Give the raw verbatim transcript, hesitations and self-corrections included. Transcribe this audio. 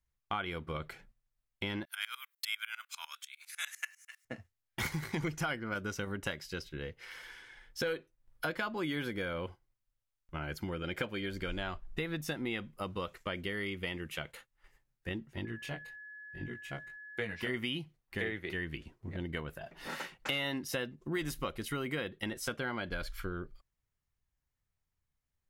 audiobook, and I owe David an apology. We talked about this over text yesterday. So a couple years ago, well, it's more than a couple years ago now, David sent me a, a book by Gary Vaynerchuk. Van, Vaynerchuk? Vaynerchuk? Vaynerchuk. Gary V? Gary, Gary V. Gary V. We're yeah. going to go with that. And said, read this book. It's really good. And it sat there on my desk for